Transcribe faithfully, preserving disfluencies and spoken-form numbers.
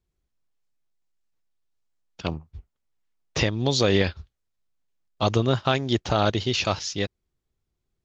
Tamam. Temmuz ayı adını hangi tarihi şahsiyet